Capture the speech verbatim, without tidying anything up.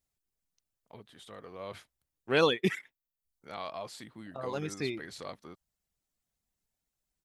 I'll let you start it off. Really? I'll, I'll see who your uh, goat let me is see. based off this.